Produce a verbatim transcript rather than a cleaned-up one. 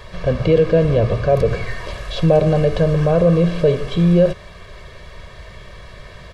tanteraka ny habakabaka. Somary nanaitra ny maro anefa ity